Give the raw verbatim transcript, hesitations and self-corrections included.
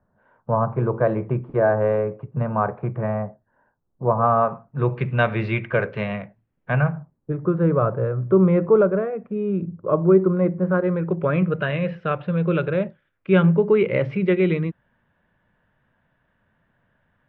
वहाँ की लोकेलिटी क्या है, कितने मार्केट हैं, वहाँ लोग कितना विजिट करते हैं, है ना। बिल्कुल सही बात है। तो मेरे को लग रहा है कि अब वही तुमने इतने सारे मेरे को पॉइंट बताए हैं, इस हिसाब से मेरे को लग रहा है कि हमको कोई ऐसी जगह लेनी